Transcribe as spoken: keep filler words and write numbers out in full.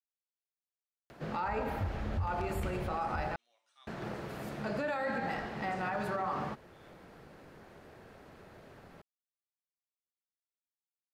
I obviously thought I had a good argument, and I was wrong.